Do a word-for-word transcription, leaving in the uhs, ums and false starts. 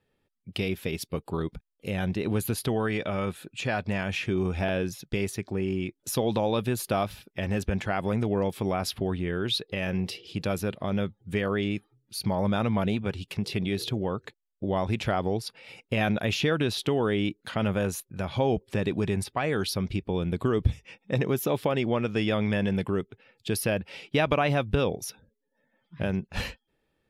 gay Facebook group. And it was the story of Chad Nash, who has basically sold all of his stuff and has been traveling the world for the last four years. And he does it on a very small amount of money, but he continues to work while he travels. And I shared his story kind of as the hope that it would inspire some people in the group. And it was so funny. One of the young men in the group just said, yeah, but I have bills. And